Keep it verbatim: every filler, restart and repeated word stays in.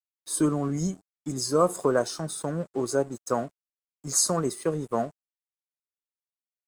Selon lui, ils offrent la chanson aux habitants, ils sont les survivants.